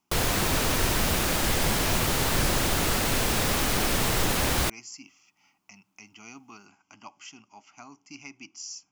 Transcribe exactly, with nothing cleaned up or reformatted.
Aggressive and enjoyable adoption of healthy habits.